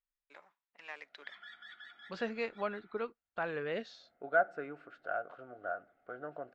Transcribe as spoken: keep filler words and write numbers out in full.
en la lectura. Vos sabés que, bueno, creo tal vez... O gato saiu frustrado, resmungando, pois não